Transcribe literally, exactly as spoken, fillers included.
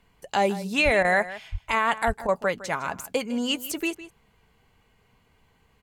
a year at our corporate jobs. It needs to be